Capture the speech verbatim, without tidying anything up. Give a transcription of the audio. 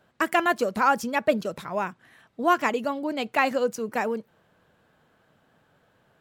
啊，敢若石头啊，真正变石头啊！我甲你讲，阮的钙好处，钙阮